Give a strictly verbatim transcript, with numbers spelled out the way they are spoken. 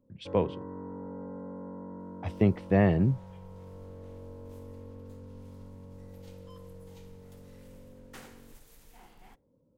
for disposal. I think then